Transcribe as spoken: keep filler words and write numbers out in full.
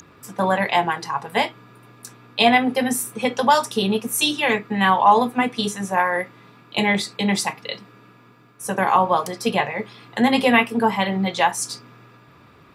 with the letter M on top of it. And I'm going to hit the weld key, and you can see here now all of my pieces are inter intersected. So they're all welded together. And then again, I can go ahead and adjust